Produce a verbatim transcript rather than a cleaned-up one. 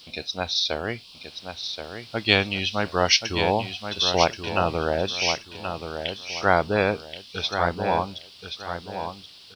think it's necessary. I think it's necessary. Again, use my brush tool. Again, use my to brush select tool. another edge. Select another edge. Grab it. This time belongs. This time belongs.